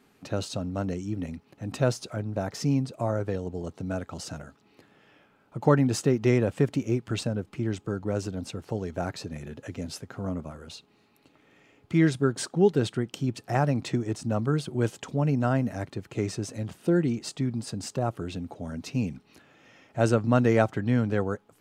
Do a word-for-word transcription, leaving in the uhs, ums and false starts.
tests on Monday evening, and tests and vaccines are available at the medical center. According to state data, fifty-eight percent of Petersburg residents are fully vaccinated against the coronavirus. Petersburg School District keeps adding to its numbers with twenty-nine active cases and thirty students and staffers in quarantine. As of Monday afternoon, there were